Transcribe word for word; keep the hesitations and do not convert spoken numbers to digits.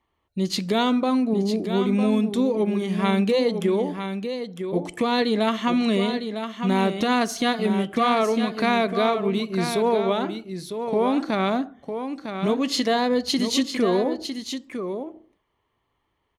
Nikigamba ngu buri muntu omu ihanga eryo okutwarira hamwe natasya emitwaro mukaaga buri izooba kwonka n'obu kiraba kiri kityo